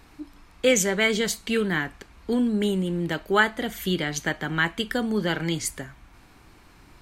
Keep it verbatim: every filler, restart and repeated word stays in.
és haver gestionat un mínim de quatre fires de temàtica modernista.